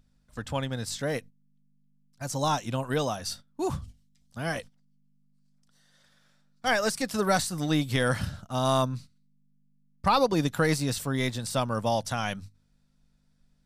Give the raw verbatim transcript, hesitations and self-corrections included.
for twenty minutes straight. That's a lot. You don't realize. Whew. All right. All right, let's get to the rest of the league here. Um, probably the craziest free agent summer of all time.